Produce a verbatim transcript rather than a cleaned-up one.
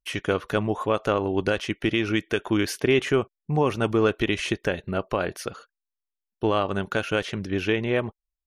Обидчиков, кому хватало удачи пережить такую встречу, можно было пересчитать на пальцах. Плавным кошачьим движением